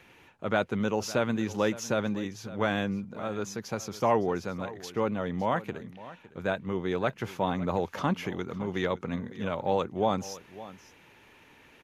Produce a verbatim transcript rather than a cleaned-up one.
about the middle seventies, late seventies, when uh, the success of Star Wars and the extraordinary marketing of that movie, electrifying the whole country with the movie opening, you know, all at once.